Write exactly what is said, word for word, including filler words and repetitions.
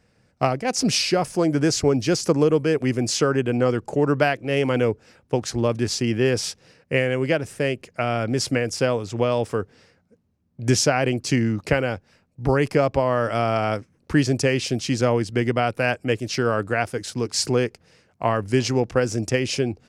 Uh, got some shuffling to this one just a little bit. We've inserted another quarterback name. I know folks love to see this. And we got to thank uh, Miss Mansell as well for deciding to kind of break up our uh, presentation. She's always big about that, making sure our graphics look slick, our visual presentation